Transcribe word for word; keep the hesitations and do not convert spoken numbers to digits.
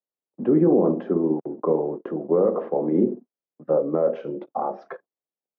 Do you want to go to work for me? The merchant asked.